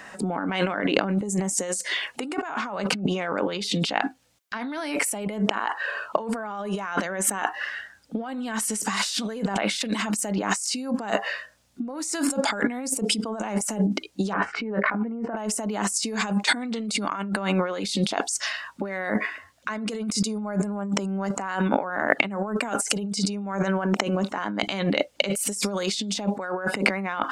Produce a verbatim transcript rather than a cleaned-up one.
more minority-owned businesses, think about how it can be a relationship. I'm really excited that overall, yeah, there was that one yes especially that I shouldn't have said yes to, but most of the partners, the people that I've said yes to, the companies that I've said yes to, have turned into ongoing relationships where I'm getting to do more than one thing with them, or Inner Workout's getting to do more than one thing with them. And it's this relationship where we're figuring out